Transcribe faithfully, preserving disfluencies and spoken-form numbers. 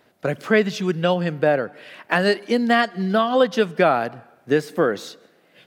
But I pray that you would know him better. And that in that knowledge of God, this verse,